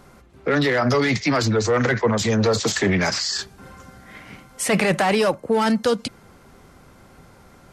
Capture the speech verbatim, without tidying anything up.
fueron llegando víctimas y los fueron reconociendo a estos criminales. Secretario, ¿cuánto tiempo